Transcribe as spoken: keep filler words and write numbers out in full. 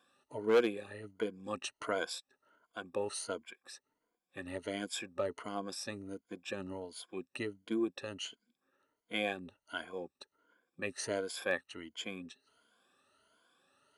Already I have been much pressed on both subjects, and have answered by promising that the generals would give due attention, and, I hoped, make satisfactory changes.